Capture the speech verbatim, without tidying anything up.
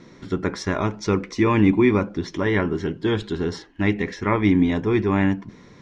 Kasutatakse adsorptsioonikuivatust laialdaselt tööstuses, näiteks ravimi- ja toiduainete